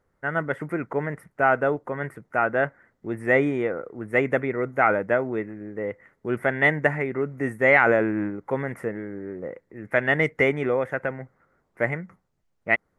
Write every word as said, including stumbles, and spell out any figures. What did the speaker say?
انا بشوف الكومنتس بتاع ده والكومنتس بتاع ده، وازاي وازاي ده بيرد على ده، وال... والفنان ده هيرد ازاي على الكومنتس ال... الفنان التاني اللي هو شتمه، فاهم؟ يعني